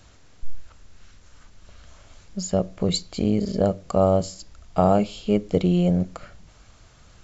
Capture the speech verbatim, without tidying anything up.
запусти заказ ахи дринк